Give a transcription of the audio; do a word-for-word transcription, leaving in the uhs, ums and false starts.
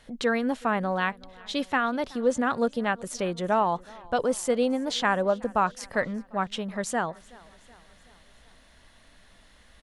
During the final act, she found that he was not looking at the stage at all, but was sitting in the shadow of the box curtain, watching herself.